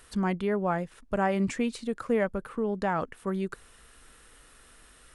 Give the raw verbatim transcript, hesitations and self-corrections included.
my dear wife, but I entreat you to clear up a cruel doubt, for you